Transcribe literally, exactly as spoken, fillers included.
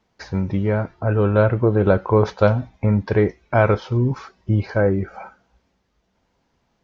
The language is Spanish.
Se extendía a lo largo de la costa entre Arsuf y Haifa.